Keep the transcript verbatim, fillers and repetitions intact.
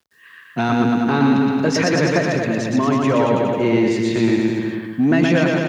Um, and as head of effectiveness, my job is to measure